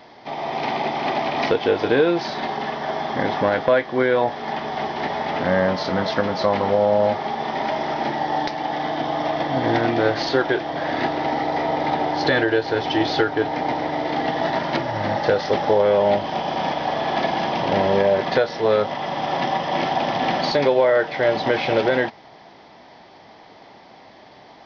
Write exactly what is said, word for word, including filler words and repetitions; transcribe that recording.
such as it is. Here's my bike wheel, and some instruments on the wall, and the circuit, standard S S G circuit, and Tesla coil, and a Tesla single wire transmission of energy.